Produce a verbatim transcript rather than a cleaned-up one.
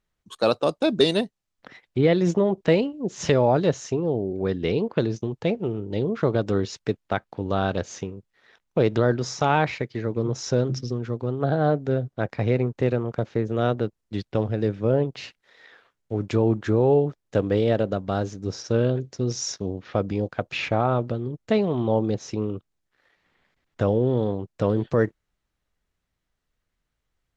Os caras estão até bem, né? E eles não têm, você olha assim o elenco, eles não têm nenhum jogador espetacular assim. O Eduardo Sacha, que jogou no Santos, não jogou nada, a carreira inteira nunca fez nada de tão relevante. O Jojo também era da base do Santos, o Fabinho Capixaba, não tem um nome assim tão, tão importante